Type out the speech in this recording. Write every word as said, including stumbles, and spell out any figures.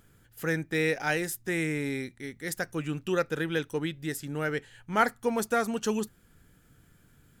frente a este esta coyuntura terrible del COVID diecinueve. Marc, ¿cómo estás? Mucho gusto.